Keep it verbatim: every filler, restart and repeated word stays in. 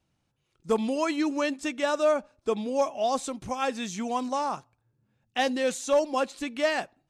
The more you win together, the more awesome prizes you unlock. And there's so much to get.